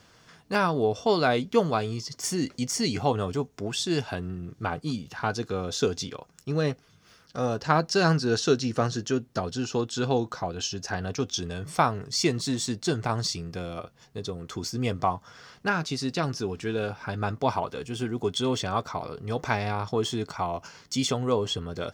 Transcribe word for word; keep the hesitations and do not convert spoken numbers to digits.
那我后来用完一次一次以后呢，我就不是很满意它这个设计哦，因为呃，它这样子的设计方式就导致说之后烤的食材呢，就只能放限制是正方形的那种吐司面包。那其实这样子我觉得还蛮不好的，就是如果之后想要烤牛排啊，或者是烤鸡胸肉什么的，